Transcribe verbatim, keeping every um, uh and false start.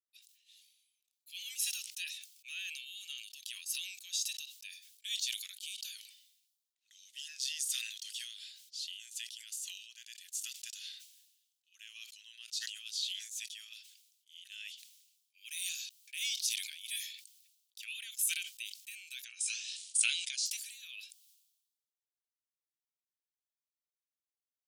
この店だって前のオーナーの時は参加してたってレイチェルから聞いたよ。ロビンじいさんの時は親戚が総出で手伝ってた。俺はこの町には親戚はいない。俺やレイチェルがいる。協力するって言ってんだからさ、参加してくれよ。